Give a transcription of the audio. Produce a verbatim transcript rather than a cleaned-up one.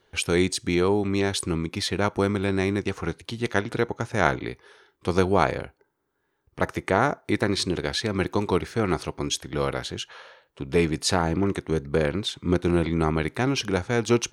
στο έιτς μπι ο μια αστυνομική σειρά που έμελε να είναι διαφορετική και καλύτερη από κάθε άλλη, το The Wire. Πρακτικά ήταν η συνεργασία μερικών κορυφαίων ανθρώπων της τηλεόρασης, του David Simon και του Ed Burns, με τον Ελληνοαμερικάνο συγγραφέα George